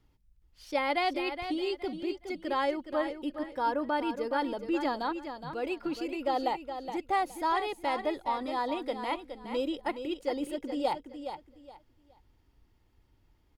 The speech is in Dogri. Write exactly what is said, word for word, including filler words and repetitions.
शैह्‌रै दे ठीक बिच्च कराए उप्पर इक कारोबारी जगह लब्भी जाना बड़ी खुशी दी गल्ल ऐ, जित्थै सारे पैदल औने आह्‌लें कन्नै मेरी हट्टी चली सकदी ऐ।